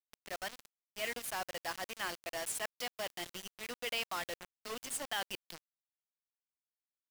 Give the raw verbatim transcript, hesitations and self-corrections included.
ಎರಡು ಸಾವಿರದ ಹದಿನಾಲ್ಕರ ಸೆಪ್ಟೆಂಬರ್ನಲ್ಲಿ ಬಿಡುಗಡೆ ಮಾಡಲು ಯೋಜಿಸಲಾಗಿತ್ತು.